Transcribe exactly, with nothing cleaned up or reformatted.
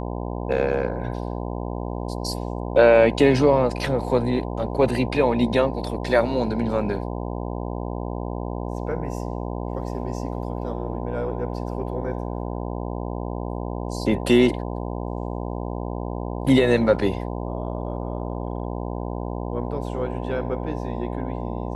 Euh, euh, quel joueur a inscrit un quadri- un quadriplé en Ligue un contre Clermont en deux mille vingt-deux? C'est pas Messi. Je crois que c'est Messi contre Clermont. Il met la, la petite retournette. C'était Kylian Mbappé. Ah. En même temps, si j'aurais dû dire Mbappé, il n'y a que lui.